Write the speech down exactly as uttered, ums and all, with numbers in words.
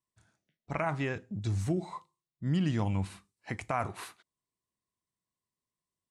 prawie dwóch milionów hektarów.